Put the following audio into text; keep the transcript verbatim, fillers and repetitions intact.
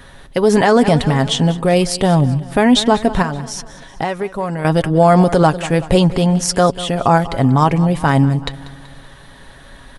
It was an elegant mansion of grey stone, furnished like a palace, every corner of it warm with the luxury of painting, sculpture, art, and modern refinement.